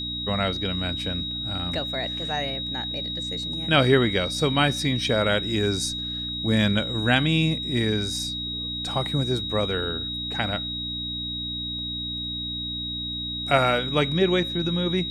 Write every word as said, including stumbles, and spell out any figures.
one I was going to mention. Um, go for it, because I have not made a decision yet. No, here we go. So my scene shout out is when Remy is talking with his brother, kind of uh, like midway through the movie.